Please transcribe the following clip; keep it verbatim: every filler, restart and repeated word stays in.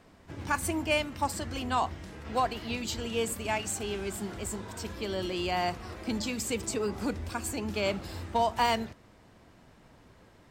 Passing game, possibly not what it usually is. The ice here isn't isn't particularly uh, conducive to a good passing game, but um